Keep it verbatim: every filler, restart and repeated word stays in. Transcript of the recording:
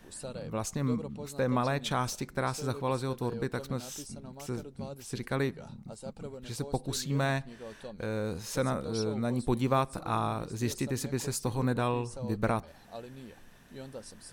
vlastně z té malé části, která se zachovala z jeho tvorby, tak jsme se, si říkali, že se pokusíme se na, na ní podívat a zjistit, jestli by se z toho nedal vybrat